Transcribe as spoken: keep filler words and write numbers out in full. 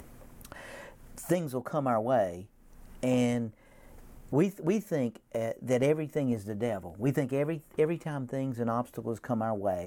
things will come our way, and we we think uh, that everything is the devil. We think every every time things and obstacles come our way,